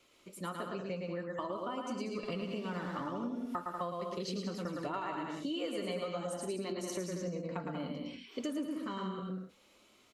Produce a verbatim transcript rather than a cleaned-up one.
It's not that we think we're qualified to do anything on our own. Our qualification comes from God, and He has enabled us to be ministers of the new covenant. It doesn't come